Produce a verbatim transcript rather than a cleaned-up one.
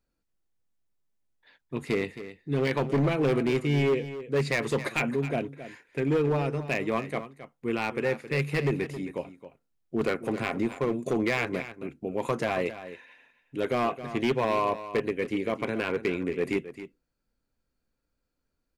โอเคยังไงขอบคุณมากเลยวันนี้ที่ได้แชร์ประสบการณ์ร่วมกันทั้งเรื่องว่าตั้งแต่ย้อนกลับเวลาไปได้แค่แค่หนึ่งนาทีก่อนอู้แต่คำถามนี้คงคงยากนะผมก็เข้าใจแล้วก็ทีนี้พอเป็นหนึ่งนาทีก็พัฒนาไปเป็นอีกหนึ่งอาทิตย์